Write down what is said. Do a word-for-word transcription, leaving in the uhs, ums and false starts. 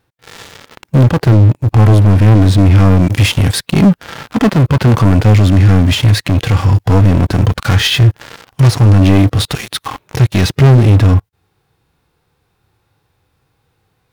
Potem porozmawiamy z Michałem Wiśniewskim, a potem po tym komentarzu z Michałem Wiśniewskim trochę opowiem o tym podcaście oraz o nadziei po stoicku. Taki jest plan i do